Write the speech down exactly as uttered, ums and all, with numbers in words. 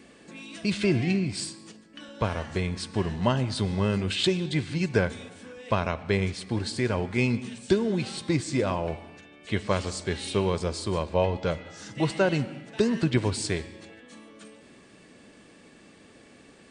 e feliz. Parabéns por mais um ano cheio de vida. Parabéns por ser alguém tão especial que faz as pessoas à sua volta gostarem tanto de você.